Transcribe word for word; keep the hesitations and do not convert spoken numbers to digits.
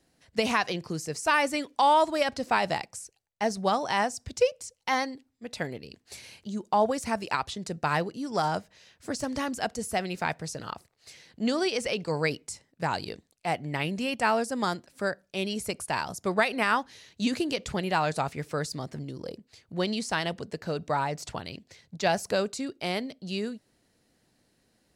They have inclusive sizing all the way up to five X, as well as petite and maternity. You always have the option to buy what you love for sometimes up to seventy-five percent off. Nuuly is a great value at ninety-eight dollars a month for any six styles. But right now, you can get twenty dollars off your first month of Nuuly when you sign up with the code brides twenty. Just go to N U